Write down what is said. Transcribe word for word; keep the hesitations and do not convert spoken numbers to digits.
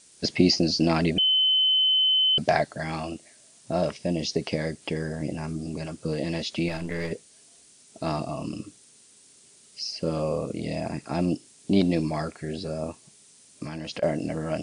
This piece is not even the background. Uh, finish the character, and I'm gonna put N S G under it. Um, so yeah, I need new markers though. Mine are starting to run